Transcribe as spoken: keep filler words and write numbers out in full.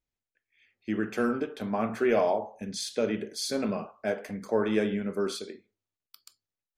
He returned to Montreal and studied cinema at Concordia University.